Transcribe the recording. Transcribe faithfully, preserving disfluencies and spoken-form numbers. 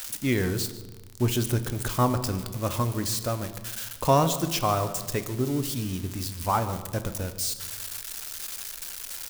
Fears, which is the concomitant of a hungry stomach, caused the child to take little heed of these violent epithets.